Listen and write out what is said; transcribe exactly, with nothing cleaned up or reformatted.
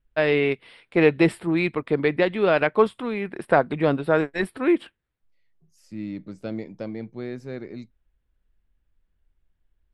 eh, querer destruir, porque en vez de ayudar a construir, está ayudando a destruir. Sí, pues también, también puede ser el